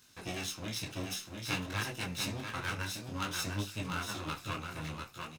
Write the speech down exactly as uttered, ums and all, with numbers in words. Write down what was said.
aquelles sol·licituds que encara que han sigut pagades no han sigut firmades electrònicament.